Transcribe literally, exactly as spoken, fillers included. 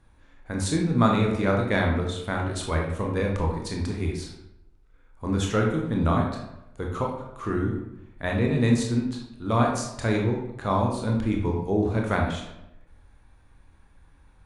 and soon the money of the other gamblers found its way from their pockets into his. On the stroke of midnight, the cock crew, and in an instant, lights, table, cards, and people all had vanished.